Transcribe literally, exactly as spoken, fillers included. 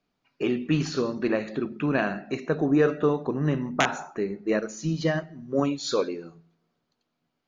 El piso de la estructura está cubierto con un empaste de arcilla muy sólido.